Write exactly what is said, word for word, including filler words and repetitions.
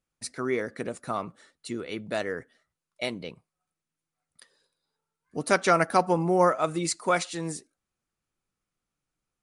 his career could have come to a better ending. We'll touch on a couple more of these questions